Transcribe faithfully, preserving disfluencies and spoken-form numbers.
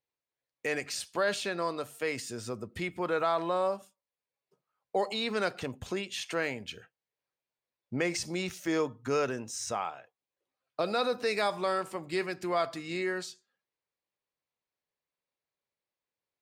an expression on the faces of the people that I love, or even a complete stranger, makes me feel good inside. Another thing I've learned from giving throughout the years